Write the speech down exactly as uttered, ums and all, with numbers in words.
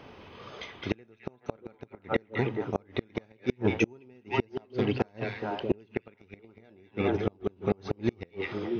तो चलिए दोस्तों कवर करते हैं डिटेल को। और डिटेल क्या है कि जून में देखिए साफ से लिखा है न्यूज़पेपर की हेडिंग है, न्यूज़ हमको इन्फॉर्मेशन मिली है